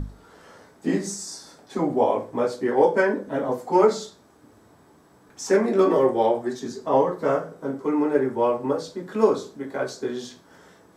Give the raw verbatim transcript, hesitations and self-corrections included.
These two valves must be open, and of course semilunar valve, which is aorta and pulmonary valve, must be closed because there is